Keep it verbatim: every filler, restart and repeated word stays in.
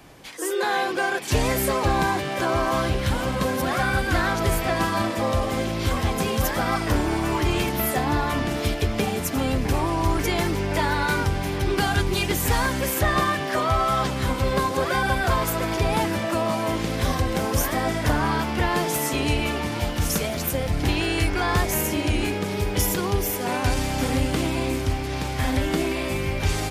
Знаю, город есть золотой, куда однажды с тобой ходить по улицам, и петь мы будем там. Город в небесах высоко, но куда попасть так легко. Просто попроси, в сердце пригласи Иисуса.